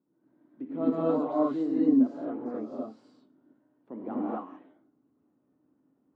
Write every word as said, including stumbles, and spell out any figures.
Because our sin separates us from God.